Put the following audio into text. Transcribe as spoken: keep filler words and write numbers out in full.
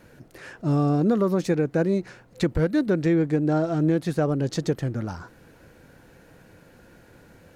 어, 너 로도시를 다리 저 배대던 저기 나 내치 사반다 쳇쳇 텐돌라.